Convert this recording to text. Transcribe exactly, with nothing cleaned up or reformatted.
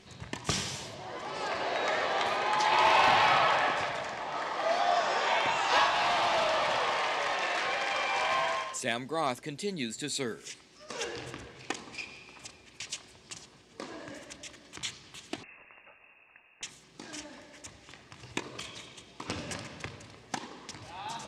Sam Groth continues to serve.